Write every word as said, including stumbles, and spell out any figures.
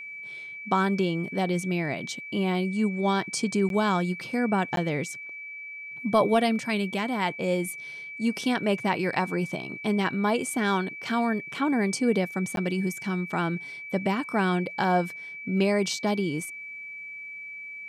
bonding that is marriage, and you want to do well, you care about others. But what I'm trying to get at is you can't make that your everything. And that might sound counter, counterintuitive from somebody who's come from the background of marriage studies